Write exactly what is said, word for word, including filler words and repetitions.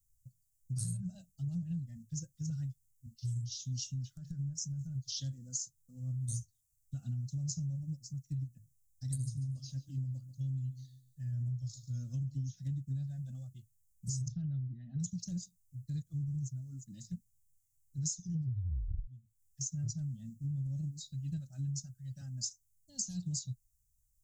وكمان بقى انواع معينه يعني كذا كذا حاجه، مش مش مش حاشر نفسي مثلا في الشرق بس في الغرب بس، لا انا مطلع مثلا بره اصناف كتير جدا، حاجه مثلا مطبخ شرقي، مطبخ ايطالي، آه مطبخ غربي، الحاجات دي كلها فاهم بنوع فيها. بس مثلا لو يعني انا مش مختلف مختلف قوي برضه في الاول وفي الاخر، بس كل ما بحس ان انا مثلا يعني كل ما بجرب وصفه جديده بتعلم مثلا حاجه كده عن نفسي، ساعات وصفه